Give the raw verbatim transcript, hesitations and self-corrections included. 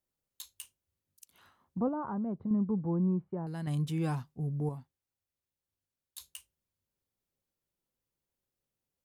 Bola Ahmed Tinubu bụ onye isi ala Naịjirịa ugbu a.